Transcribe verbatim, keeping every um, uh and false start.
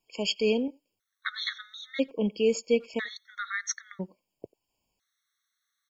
verstehen, aber Ihre Mimik und Gestik verrichten bereits genug.